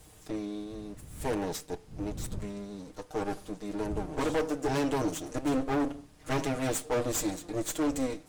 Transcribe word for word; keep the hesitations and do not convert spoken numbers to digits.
the fairness that needs to be accorded to the landowners. What about the, the landowners? They've been owed rent arrears policies, and it's twenty